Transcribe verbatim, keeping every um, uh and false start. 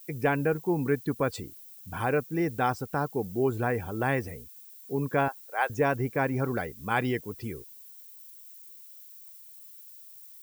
अलेक्जान्डरको मृत्युपछि भारतले दासताको बोझलाई हल्लाएझैँ उनका राज्याधिकारीहरूलाई मारिएको थियो।